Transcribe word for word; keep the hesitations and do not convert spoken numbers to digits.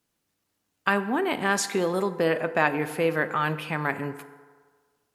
I want to ask you a little bit about your favorite on-camera environment.